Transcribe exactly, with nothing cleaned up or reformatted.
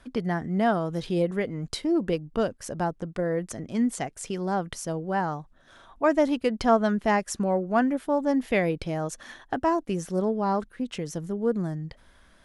He did not know that he had written two big books about the birds and insects he loved so well, or that he could tell them facts more wonderful than fairy tales about these little wild creatures of the woodland.